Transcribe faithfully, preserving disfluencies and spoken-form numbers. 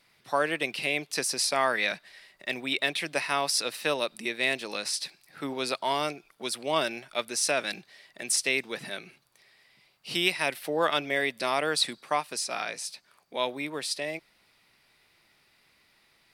parted and came to Caesarea, and we entered the house of Philip the evangelist, who was on was one of the seven, and stayed with him. He had four unmarried daughters who prophesied. While we were staying